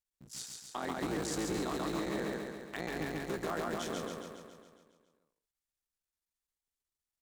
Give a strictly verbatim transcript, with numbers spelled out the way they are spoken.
Idea City on the air and The Garden Show.